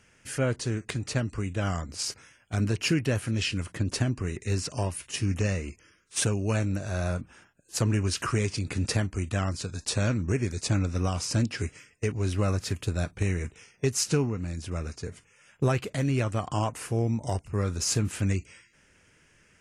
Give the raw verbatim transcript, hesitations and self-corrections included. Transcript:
refer to contemporary dance, and the true definition of contemporary is of today. So when uh, somebody was creating contemporary dance at the turn, really the turn of the last century, it was relative to that period. It still remains relative. Like any other art form, opera, the symphony,